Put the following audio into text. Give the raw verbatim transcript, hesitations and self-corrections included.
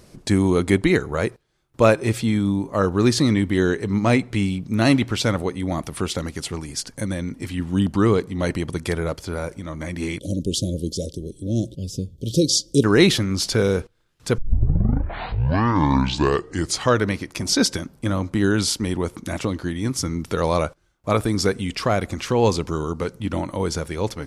do a good beer, right? But if you are releasing a new beer, it might be ninety percent of what you want the first time it gets released. And then if you rebrew it, you might be able to get it up to that, you know, ninety-eight, one hundred percent of exactly what you want. I see. But it takes iterations to, to that it's hard to make it consistent. You know, beer is made with natural ingredients, and there are a lot of, a lot of things that you try to control as a brewer, but you don't always have the ultimate